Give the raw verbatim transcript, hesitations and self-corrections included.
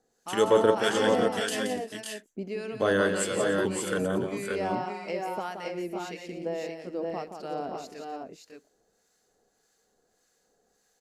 Kleopatra Pergamon'a gittik. Biliyorum. Bayağı güzel, bayağı güzel. Güya efsanevi bir şekilde Kleopatra işte işte